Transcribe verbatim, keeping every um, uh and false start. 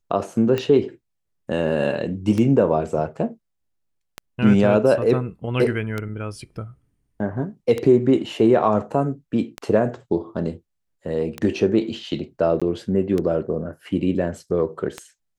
Aslında şey e, dilin de var zaten. Evet, evet, Dünyada ep, zaten ona e- güveniyorum birazcık da. hı hı, epey bir şeyi artan bir trend bu. Hani e, göçebe işçilik, daha doğrusu ne diyorlardı ona? Freelance workers.